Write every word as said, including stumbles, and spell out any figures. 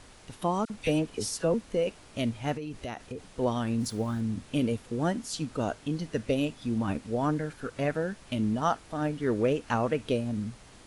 The fog bank is so thick and heavy that it blinds one, and if once you got into the bank, you might wander forever and not find your way out again.